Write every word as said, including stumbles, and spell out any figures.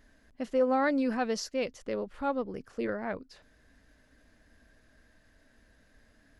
If they learn you have escaped, they will probably clear out.